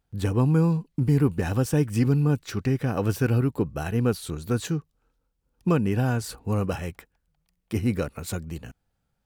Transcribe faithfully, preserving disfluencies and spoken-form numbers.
जब म मेरो व्यावसायिक जीवनमा छुटेका अवसरहरूको बारेमा सोच्दछु, म निराश हुनबाहेक केही गर्न सक्दिनँ।